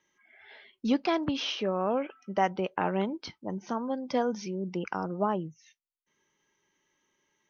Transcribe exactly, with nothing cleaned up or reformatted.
You can be sure that they aren't when someone tells you they are wise.